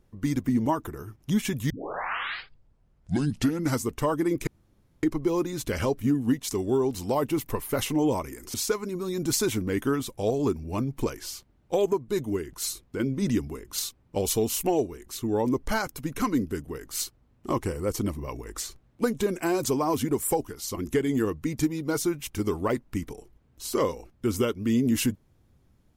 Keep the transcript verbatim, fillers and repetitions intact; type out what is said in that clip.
B two B marketer, you should use LinkedIn has the targeting capabilities to help you reach the world's largest professional audience. seventy million decision makers all in one place. All the big wigs, then medium wigs. Also small wigs who are on the path to becoming big wigs. Okay, that's enough about wigs. LinkedIn ads allows you to focus on getting your B two B message to the right people. So, does that mean you should